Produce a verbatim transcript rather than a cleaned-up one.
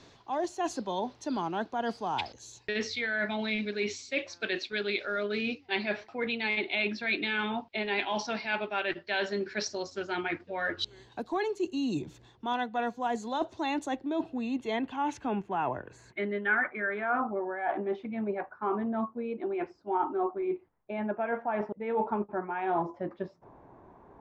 are accessible to monarch butterflies. This year I've only released six, but it's really early. I have forty-nine eggs right now, and I also have about a dozen chrysalises on my porch. According to Eve, monarch butterflies love plants like milkweeds and coscomb flowers. And in our area where we're at in Michigan, we have common milkweed and we have swamp milkweed. And the butterflies, they will come for miles to just